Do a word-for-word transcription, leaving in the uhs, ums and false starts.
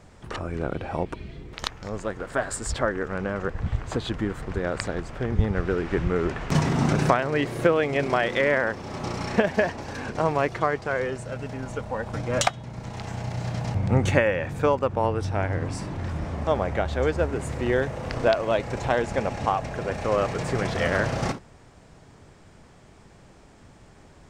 Probably that would help. That was like the fastest target run ever. Such a beautiful day outside. It's putting me in a really good mood. I'm finally filling in my air on my car tires. I have to do this before I forget. Okay, I filled up all the tires. Oh my gosh, I always have this fear that like the tire's gonna pop because I fill it up with too much air.